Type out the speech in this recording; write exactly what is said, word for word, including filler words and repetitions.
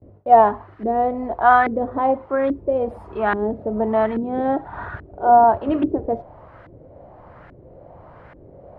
Ya, dan uh, the high priestess yang sebenarnya uh, ini bisa kasih